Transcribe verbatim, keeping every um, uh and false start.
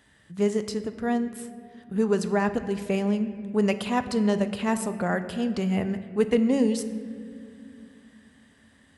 Visit to the prince, who was rapidly failing when the captain of the castle guard came to him with the news.